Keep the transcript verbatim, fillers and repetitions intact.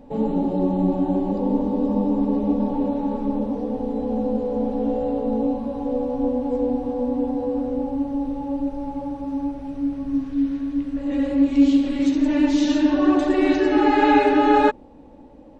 Ich bin